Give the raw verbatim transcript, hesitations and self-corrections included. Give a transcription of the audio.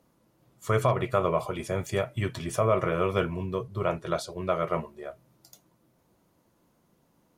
Fue fabricado bajo licencia y utilizado alrededor del mundo durante la Segunda Guerra Mundial.